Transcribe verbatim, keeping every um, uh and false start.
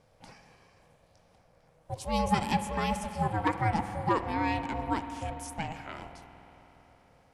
Which means that it's nice if you have a record of who got married and what kids they had.